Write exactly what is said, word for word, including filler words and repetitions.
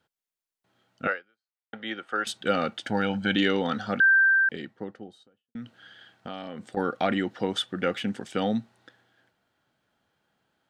Alright, this is going to be the first uh, tutorial video on how to a Pro Tools session uh, for audio post-production for film.